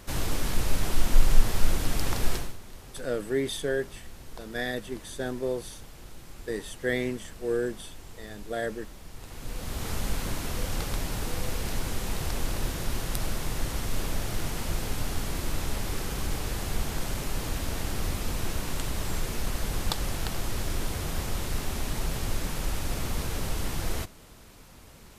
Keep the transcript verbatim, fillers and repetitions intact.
Of research, the magic symbols, the strange words, and labyrinth.